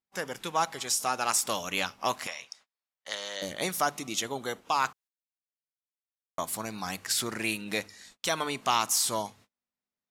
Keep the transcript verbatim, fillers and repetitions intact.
per Tupac c'è stata la storia, ok. Eh, e infatti dice comunque Pac, microfono e mic sul ring, chiamami pazzo.